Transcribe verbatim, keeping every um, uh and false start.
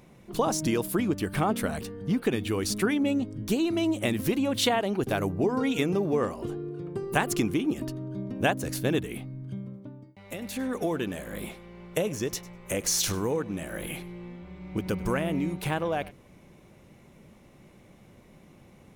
Plus, deal free with your contract, you can enjoy streaming, gaming, and video chatting without a worry in the world. That's convenient. That's Xfinity. Enter ordinary. Exit extraordinary. With the brand new Cadillac